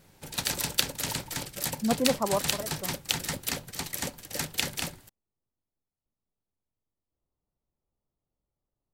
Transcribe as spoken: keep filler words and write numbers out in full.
No tiene sabor, correcto.